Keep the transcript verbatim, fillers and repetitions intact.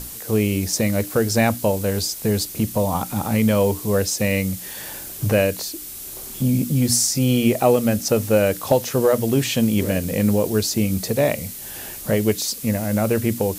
saying, like, for example, there's there's people I, I know who are saying that you, you see elements of the Cultural Revolution even right. in what we're seeing today, right? Which, you know, and other people